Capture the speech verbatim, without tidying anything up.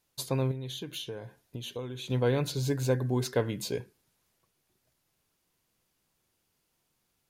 Postanowienie szybsze niż olśniewający zygzak błyskawicy.